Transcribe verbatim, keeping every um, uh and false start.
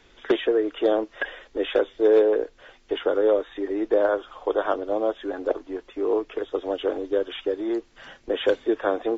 کشور یکی هم نشست کشورهای آسیایی در خود همدان است، یو ان دبلیو تی او که سازمان جهانی گردشگری نشستی تنظیم